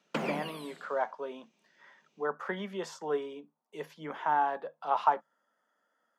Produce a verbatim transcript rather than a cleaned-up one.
understanding you correctly, where previously if you had a high